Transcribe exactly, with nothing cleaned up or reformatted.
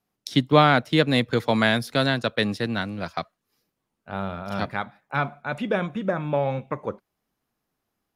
คิดว่าเทียบใน performance ก็น่าจะเป็นเช่นนั้นแหละครับอ่าครับอ่าพี่แบมพี่แบมมองปรากฏ